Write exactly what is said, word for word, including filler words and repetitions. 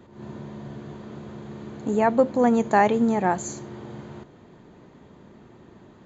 я бы планетарий не раз